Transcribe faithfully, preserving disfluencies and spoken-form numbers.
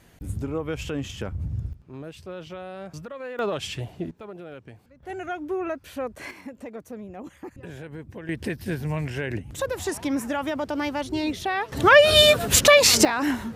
Zdrowia, szczęścia. Myślę, że zdrowia i radości i to będzie najlepiej. Ten rok był lepszy od tego, co minął. Żeby politycy zmądrzeli. Przede wszystkim zdrowia, bo to najważniejsze. No i szczęścia.